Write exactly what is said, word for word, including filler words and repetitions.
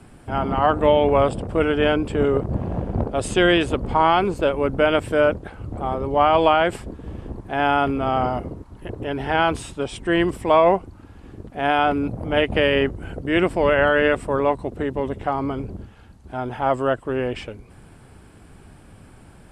And our goal was to put it into a series of ponds that would benefit uh, the wildlife and uh, enhance the stream flow and make a beautiful area for local people to come and, and have recreation.